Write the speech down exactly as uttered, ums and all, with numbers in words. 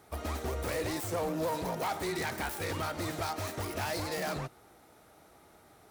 Kweli sio uongo, wa pili akasema mimba, ila ile ya